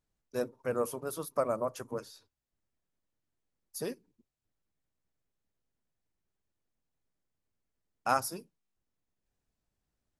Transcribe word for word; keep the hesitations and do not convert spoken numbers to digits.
De- pero son esos para la noche, pues. ¿Sí? Ah, sí.